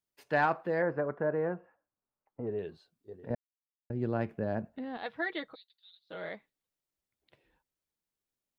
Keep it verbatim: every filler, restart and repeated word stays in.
stout there. Is that what that is? It is. It is. Yeah, you like that? Yeah, I've heard you're quite a connoisseur.